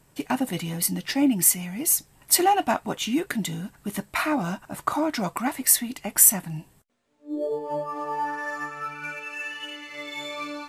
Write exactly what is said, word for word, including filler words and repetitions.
the other videos in the training series to learn about what you can do with the power of CorelDRAW Graphics Suite X seven.